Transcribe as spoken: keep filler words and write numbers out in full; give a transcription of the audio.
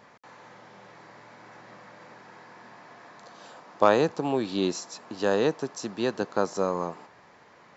поэтому есть я это тебе доказала